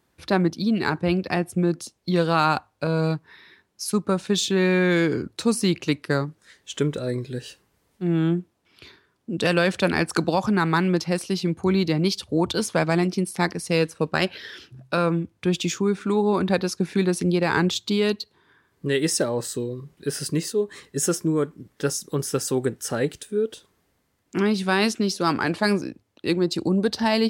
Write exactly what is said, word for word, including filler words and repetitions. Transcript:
öfter mit ihnen abhängt, als mit ihrer äh, superficial Tussi-Clique. Stimmt eigentlich. Mhm. Und er läuft dann als gebrochener Mann mit hässlichem Pulli, der nicht rot ist, weil Valentinstag ist ja jetzt vorbei, ähm, durch die Schulflure und hat das Gefühl, dass ihn jeder anstiert. Ne, ist ja auch so. Ist es nicht so? Ist es nur, dass uns das so gezeigt wird? Ich weiß nicht, so am Anfang irgendwelche Unbeteiligten